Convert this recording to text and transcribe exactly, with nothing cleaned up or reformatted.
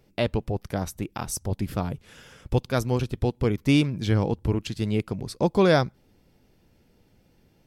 Apple Podcasty a Spotify. Podcast môžete podporiť tým, že ho odporúčite niekomu z okolia.